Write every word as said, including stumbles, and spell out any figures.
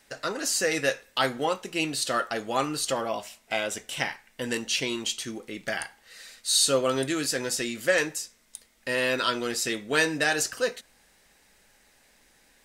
I'm going to say that I want the game to start, I want him to start off as a cat and then change to a bat. So what I'm going to do is I'm going to say event, and I'm going to say when that is clicked,